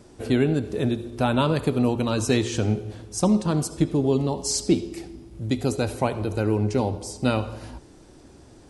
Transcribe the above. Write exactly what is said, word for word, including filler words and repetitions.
If you're in the, in the dynamic of an organisation, sometimes people will not speak because they're frightened of their own jobs. Now,